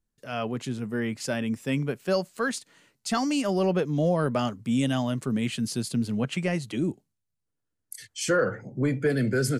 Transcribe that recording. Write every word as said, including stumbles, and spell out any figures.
uh, which is a very exciting thing. But Phil, first, tell me a little bit more about B and L Information Systems and what you guys do. Sure. We've been in business